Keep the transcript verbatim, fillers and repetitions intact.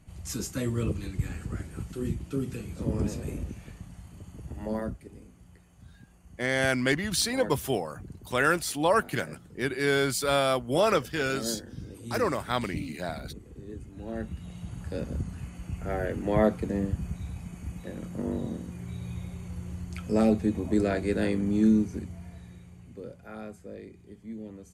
to stay relevant in the game right now? Three three things. What does it mean? Marketing. And maybe you've seen it before. Clarence Larkin. It is uh, one of his, I don't know how many he has. It is mark, uh, all right, marketing. And, um, a lot of people be like, it ain't music. But I say, if you want to